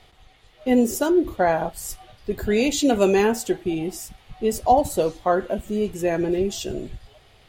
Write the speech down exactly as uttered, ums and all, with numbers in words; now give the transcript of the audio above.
In some crafts, the creation of a masterpiece is also part of the examination.